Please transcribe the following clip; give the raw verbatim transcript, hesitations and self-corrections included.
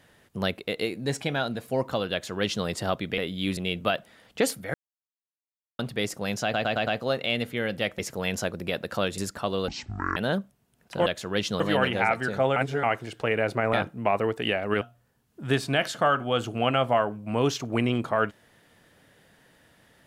Like it, it, this came out in the four color decks originally to help you use need, but just very fun to basic lane cycle, cycle it. And if you're a deck basic lane cycle to get the colors, uses colorless mana. So decks originally. If you already have your color, oh, I can just play it as my land. Yeah. Bother with it. Yeah, really. This next card was one of our most winning cards.